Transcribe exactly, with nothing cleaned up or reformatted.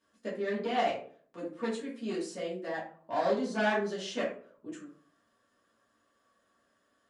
that very day, but the prince refused, saying that all he desired was a ship which would